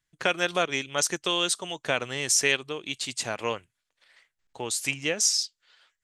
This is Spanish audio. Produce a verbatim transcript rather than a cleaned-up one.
Carne al barril, más que todo es como carne de cerdo y chicharrón, costillas.